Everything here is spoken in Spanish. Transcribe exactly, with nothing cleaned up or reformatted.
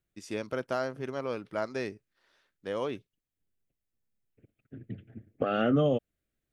Y siempre estaba en firme lo del plan de, de hoy. Mano.